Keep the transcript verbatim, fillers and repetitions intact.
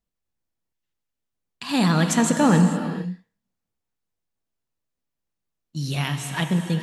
Hey Alex, how's it going? Yes, I've been thinking